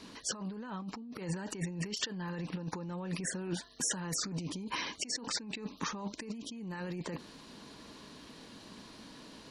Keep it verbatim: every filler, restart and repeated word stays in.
Songdula ampum peza tezinzeshtra nagarik lon po nawal ki sar sahasudi ki tisok sunkyo prokteri ki nagarita